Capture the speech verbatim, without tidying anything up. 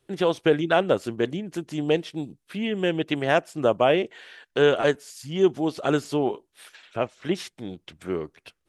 Nicht aus Berlin anders. In Berlin sind die Menschen viel mehr mit dem Herzen dabei, äh, als hier, wo es alles so verpflichtend wirkt.